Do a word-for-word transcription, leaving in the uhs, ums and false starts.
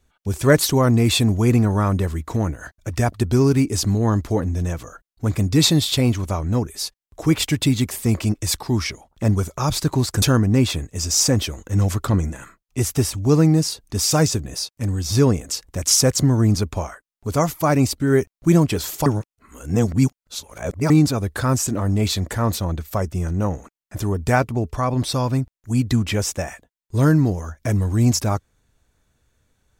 With threats to our nation waiting around every corner, adaptability is more important than ever. When conditions change without notice, quick strategic thinking is crucial, and with obstacles, determination is essential in overcoming them. It's this willingness, decisiveness, and resilience that sets Marines apart. With our fighting spirit, we don't just fight, and then we slow down. Marines are the constant our nation counts on to fight the unknown, and through adaptable problem solving, we do just that. Learn more at marines dot com.